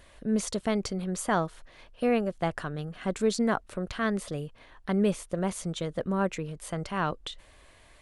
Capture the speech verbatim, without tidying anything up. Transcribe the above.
Mister Fenton himself, hearing of their coming, had ridden up from Tansley and missed the messenger that Marjorie had sent out.